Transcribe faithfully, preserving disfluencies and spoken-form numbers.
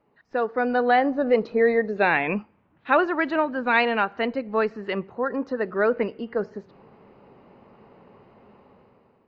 So from the lens of interior design, how is original design and authentic voices important to the growth and ecosystem?